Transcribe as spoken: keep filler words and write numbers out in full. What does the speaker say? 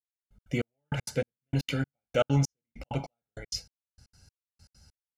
The award has been administered by Dublin City Public Libraries.